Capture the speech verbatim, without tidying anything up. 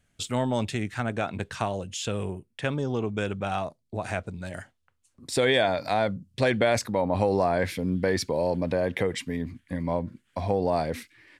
was normal until you kind of got into college. So tell me a little bit about what happened there. So yeah, I played basketball my whole life and baseball. My dad coached me, you know, my, my whole life.